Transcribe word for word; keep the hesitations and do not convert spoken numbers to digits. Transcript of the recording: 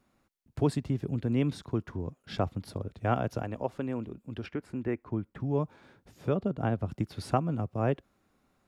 positive Unternehmenskultur schaffen sollt. Ja, also eine offene und unterstützende Kultur fördert einfach die Zusammenarbeit